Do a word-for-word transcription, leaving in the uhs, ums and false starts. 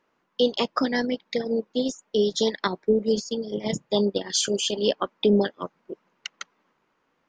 In economic terms, these agents are producing less than their socially optimal output.